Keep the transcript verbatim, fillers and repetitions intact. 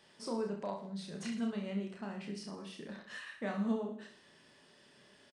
所谓的暴风雪，在他们眼里看来是小雪，然后